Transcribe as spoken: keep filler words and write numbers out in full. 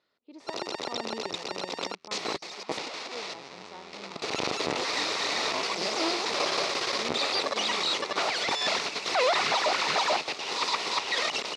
He decided to call a meeting of the neighboring farmers to discuss school lessons out of the month.